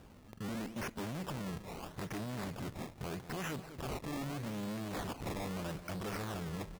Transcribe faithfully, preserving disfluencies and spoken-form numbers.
были исполнителями этой музыки, тоже простые люди, не с формальным образованием.